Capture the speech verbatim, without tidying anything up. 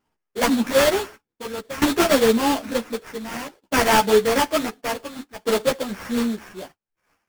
las mujeres, por lo tanto, debemos reflexionar para volver a conectar con nuestra propia conciencia,